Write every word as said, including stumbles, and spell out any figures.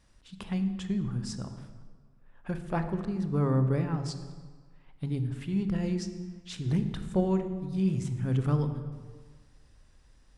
She came to herself. Her faculties were aroused, and in a few days she leaped forward years in her development.